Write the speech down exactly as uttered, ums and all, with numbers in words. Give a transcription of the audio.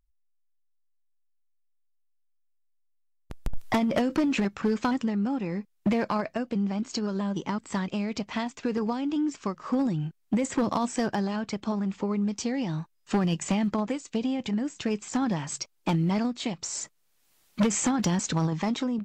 An open drip-proof idler motor. There are open vents to allow the outside air to pass through the windings for cooling. This will also allow to pull in foreign material. For an example, this video demonstrates sawdust and metal chips. The sawdust will eventually